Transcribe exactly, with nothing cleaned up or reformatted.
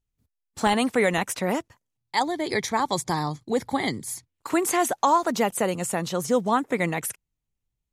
Planning for your next trip? Elevate your travel style with Quince. Quince has all the jet-setting essentials you'll want for your next